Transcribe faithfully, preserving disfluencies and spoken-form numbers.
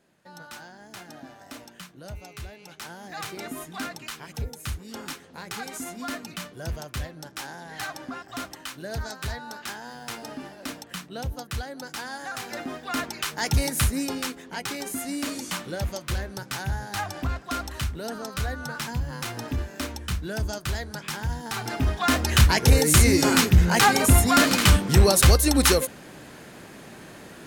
Love, I've blinded my eye. I can't see. I can't see. I can't see. Love, I've blinded my eye. Love, I've blinded my eye. Love, I've blinded my eye. I can't see. I can't see. Love, I've blinded my eye. Love, I've blinded my eye. Love, I've blinded my eye. I can't see. I can't see. You are sporting with your